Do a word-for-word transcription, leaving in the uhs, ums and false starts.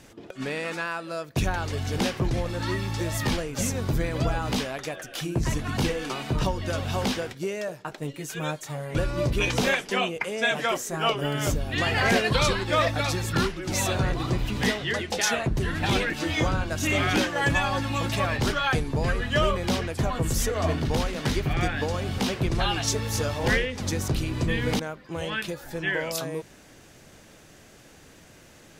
Man, I love college, I never wanna leave this place. Yeah. Van Wilder, I got the keys to the gate. Uh-huh. Hold up, hold up, yeah, I think it's my turn. Let me get left in your ear like the sound inside. Like Derek Jeter, I just need to be signed. And if you don't like the track, then you need to rewind. I stay yelling hard, I'm Cal Ripken, boy. Leaning on the cup, I'm sipping, boy. I'm gifted, boy. Making money chips a hole. Just keep moving up, Lane Kiffin, boy.